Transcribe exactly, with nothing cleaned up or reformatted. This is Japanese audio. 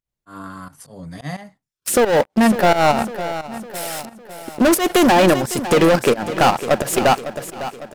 ああ、そうね。そう、なんか、載せてないのも知ってるわけやんか、私が。